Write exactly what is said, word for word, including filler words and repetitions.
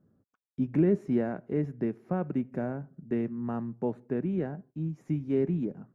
Iglesia es de fábrica de mampostería y sillería.